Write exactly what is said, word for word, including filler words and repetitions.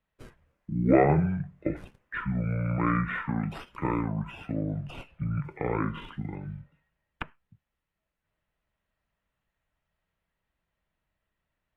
one of two major ski resorts in Iceland.